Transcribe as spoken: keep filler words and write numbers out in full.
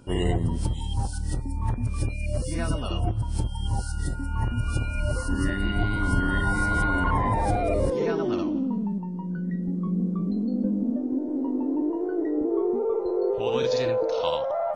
is yellow. Yellow. magenta.